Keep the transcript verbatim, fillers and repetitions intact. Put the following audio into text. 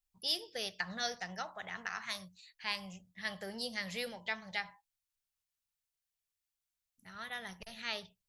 tiến về tận nơi tận gốc và đảm bảo hàng hàng hàng tự nhiên, hàng real một trăm phần trăm. Đó, đó là cái hay.